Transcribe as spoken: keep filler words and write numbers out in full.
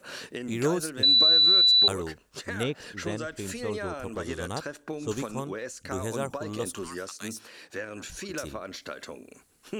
Geiselwind bei Würzburg. Ja, schon seit vielen Jahren bei jeder Treffpunkt von U S K und Bike-Enthusiasten während vieler veranstaltungen.